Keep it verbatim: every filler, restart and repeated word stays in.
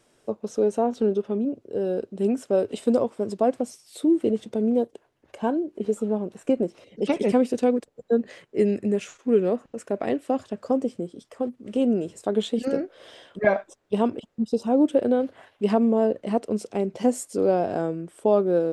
Auch was du gesagt hast, so eine Dopamin-Dings, weil ich finde auch, wenn, sobald was zu wenig Dopamin hat, kann ich es nicht machen. Es geht nicht. Ich, ich kann mich total gut erinnern, in, in der Schule noch. Es gab ein Fach, da konnte ich nicht. Ich konnte gehen nicht. Es war Geschichte. Mhm. Ja. Wir haben, ich kann mich total gut erinnern, wir haben mal, er hat uns einen Test sogar ähm, vorge,